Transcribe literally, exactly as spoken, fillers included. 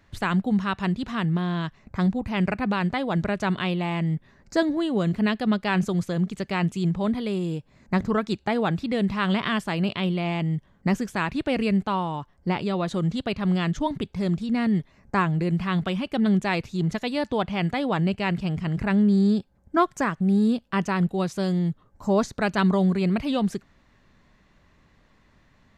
สามกุมภาพันธ์ที่ผ่านมาทั้งผู้แทนรัฐบาลไต้หวันประจำไอร์แลนด์เจิ้งหุ่ยเหวินคณะกรรมการส่งเสริมกิจการจีนพ้นทะเลนักธุรกิจไต้หวันที่เดินทางและอาศัยในไอร์แลนด์นักศึกษาที่ไปเรียนต่อและเยาวชนที่ไปทำงานช่วงปิดเทอมที่นั่นต่างเดินทางไปให้กำลังใจทีมชักเกย่อตัวแทนไต้หวันในการแข่งขันครั้งนี้นอกจากนี้อาจารย์กัวเซิงโค้ชประจำโรงเรียนมัธยมศึก